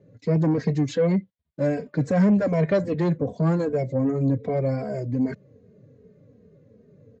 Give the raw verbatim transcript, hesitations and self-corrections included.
چې د مخې جوړ شوی که څه هم د مرکز د ډېر پخوانه د افغانانو لپاره د